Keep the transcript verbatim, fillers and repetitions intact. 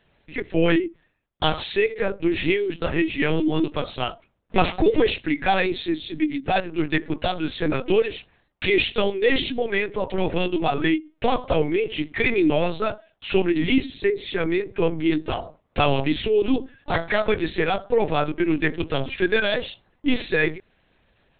que foi a seca dos rios da região no ano passado. Mas como explicar a insensibilidade dos deputados e senadores que estão neste momento aprovando uma lei totalmente criminosa sobre licenciamento ambiental? Tal absurdo acaba de ser aprovado pelos deputados federais e segue